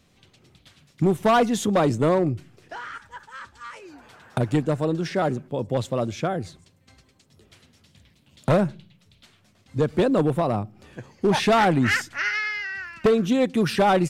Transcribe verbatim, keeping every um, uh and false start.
Não faz isso mais, não. Aqui ele tá falando do Charles. Posso falar do Charles? Hã? Depende, não, vou falar. O Charles... Tem dia que o Charles